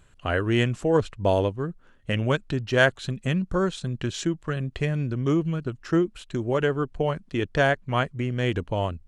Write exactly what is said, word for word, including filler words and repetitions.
I reinforced Bolivar and went to Jackson in person to superintend the movement of troops to whatever point the attack might be made upon.